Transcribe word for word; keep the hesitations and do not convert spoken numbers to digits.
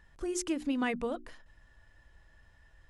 Please give me my book.